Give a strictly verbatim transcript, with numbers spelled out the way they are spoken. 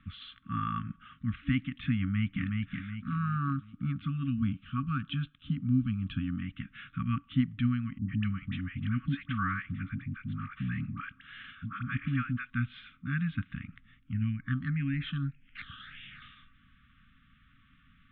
Um, or fake it till you make it, make it, make it. Uh, it's a little weak. How about just keep moving until you make it? How about keep doing what you're doing to make it? I wouldn't say try, because I think that's not a thing, but uh, I feel like that that's that is a thing. You know, em- emulation.